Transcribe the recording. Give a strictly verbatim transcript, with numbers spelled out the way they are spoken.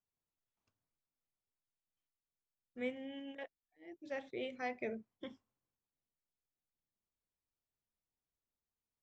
من مش عارف ايه حاجة كده.